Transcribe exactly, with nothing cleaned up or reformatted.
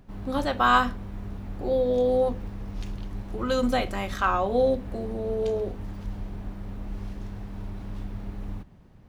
มึงเข้าใจปะกูกูลืมใส่ใจเขากู